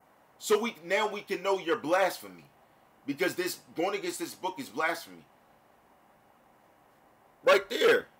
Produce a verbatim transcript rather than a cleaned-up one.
So we now we can know your blasphemy. Because this going against this book is blasphemy. Right there.